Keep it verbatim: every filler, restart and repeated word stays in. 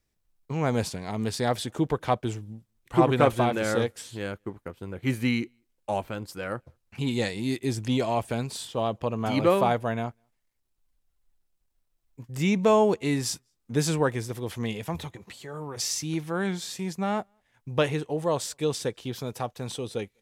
Who am I missing? I'm missing obviously Cooper Kupp is probably Cooper not five to six. Yeah, Cooper Kupp's in there. He's the offense there. He yeah, he is the offense. So I put him at like five right now. Debo is this is where it gets difficult for me. If I'm talking pure receivers, he's not. But his overall skill set keeps him in the top ten. So it's like